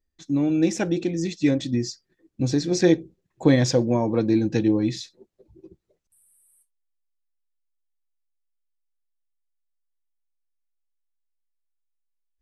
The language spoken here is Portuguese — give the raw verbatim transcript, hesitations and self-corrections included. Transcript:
Não, nem sabia que ele existia antes disso. Não sei se você conhece alguma obra dele anterior a isso.